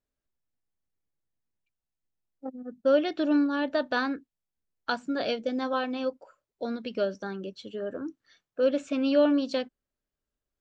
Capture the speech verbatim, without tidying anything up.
Eee, böyle durumlarda ben aslında evde ne var ne yok onu bir gözden geçiriyorum. Böyle seni yormayacak